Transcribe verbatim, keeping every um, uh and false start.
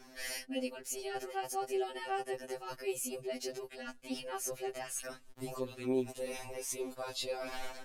Medicul psihiatru Rațotilor ne arată câteva căi simple ce duc la tihna sufletească. Dincolo de minte, găsim pacea